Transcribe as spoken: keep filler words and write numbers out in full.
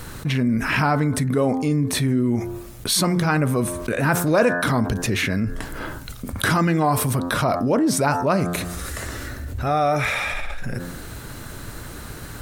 Imagine having to go into some kind of a athletic competition coming off of a cut. What is that like? Uh,